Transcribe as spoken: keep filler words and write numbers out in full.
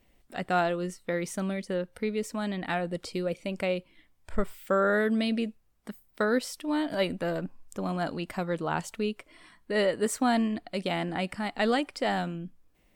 I thought it was very similar to the previous one, and out of the two, I think I preferred maybe the first one, like the the one that we covered last week. The this one again, I kind I liked um